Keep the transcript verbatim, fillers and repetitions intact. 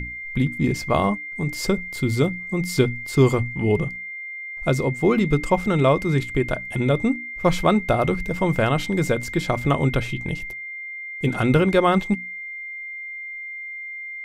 blieb wie es war und S zu S und S zu R wurde. Also obwohl die betroffenen Laute sich später änderten, verschwand dadurch der vom Werner'schen Gesetz geschaffene Unterschied nicht. In anderen germanischen